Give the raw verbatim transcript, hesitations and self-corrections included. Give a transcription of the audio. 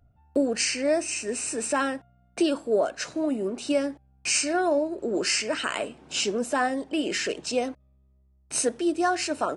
五池十四山，地火冲云天，石龙五十海，群山立水间。此壁雕饰仿